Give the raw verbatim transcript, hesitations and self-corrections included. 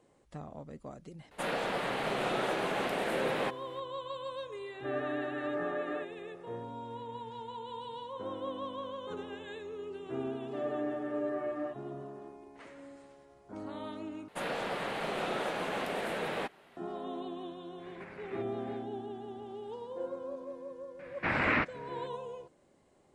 ove godine.